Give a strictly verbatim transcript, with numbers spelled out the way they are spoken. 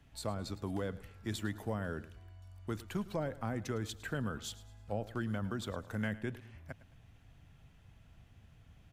size of the web is required. With two-ply I-joist trimmers, all three members are connected